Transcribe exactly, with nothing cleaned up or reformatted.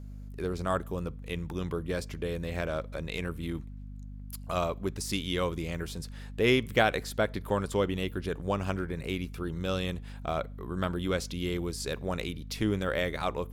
there was an article in the in Bloomberg yesterday, and they had a an interview uh, with the C E O of the Andersons. They've got expected corn and soybean acreage at one hundred eighty-three million. Uh, remember, U S D A was at one eighty-two in their ag outlook